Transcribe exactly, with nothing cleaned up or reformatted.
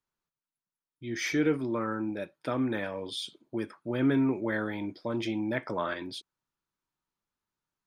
You should have learned that thumbnails with women wearing plunging necklines